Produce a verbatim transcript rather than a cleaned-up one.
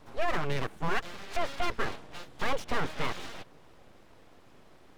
You don't need a fork, just pepper. French toast steps.